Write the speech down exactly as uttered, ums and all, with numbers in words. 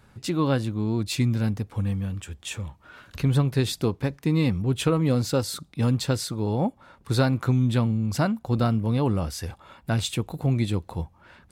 찍어가지고 지인들한테 보내면 좋죠. 김성태 씨도 백디님 모처럼 연차, 쓰, 연차 쓰고 부산 금정산 고단봉에 올라왔어요. 날씨 좋고 공기 좋고